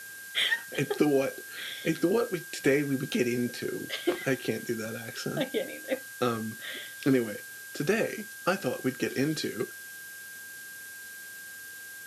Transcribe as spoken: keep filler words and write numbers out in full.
I thought, I thought we, today we would get into, I can't do that accent. I can't either. Um, anyway, today I thought we'd get into